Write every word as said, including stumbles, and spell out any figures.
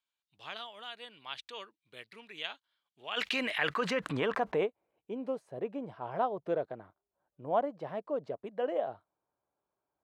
ᱵᱷᱟᱲᱟ ᱚᱲᱟᱜ ᱨᱮᱱ ᱢᱟᱥᱴᱟᱨ ᱵᱮᱰᱨᱩᱢ ᱨᱮᱭᱟᱜ ᱳᱣᱟᱞᱠᱤᱱ ᱮᱞᱠᱳᱡᱮᱴ ᱧᱮᱞ ᱠᱟᱛᱮ ᱤᱧ ᱫᱚ ᱥᱟᱹᱨᱤᱜᱤᱧ ᱦᱟᱦᱟᱲᱟ ᱩᱛᱟᱹᱨ ᱟᱠᱟᱱᱟ ᱾ ᱱᱚᱣᱟ ᱨᱮ ᱡᱟᱦᱟᱸᱭ ᱠᱚ ᱡᱟᱹᱯᱤᱫ ᱫᱟᱲᱮᱭᱟᱜᱼᱟ ?